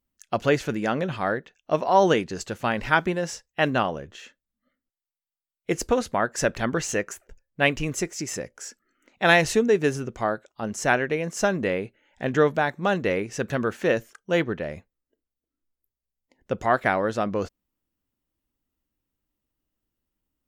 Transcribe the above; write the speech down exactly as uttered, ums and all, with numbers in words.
a place for the young in heart of all ages to find happiness and knowledge. It's postmarked September sixth, nineteen sixty-six, and I assume they visited the park on Saturday and Sunday and drove back Monday, September fifth, Labor Day. The park hours on both